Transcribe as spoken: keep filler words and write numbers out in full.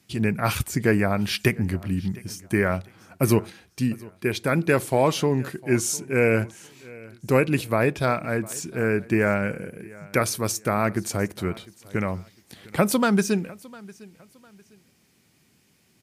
in den achtziger Jahren stecken geblieben ist. Der, also die, der Stand der Forschung ist äh, deutlich weiter als äh, der, das, was da gezeigt wird. Genau. Kannst du mal ein bisschen...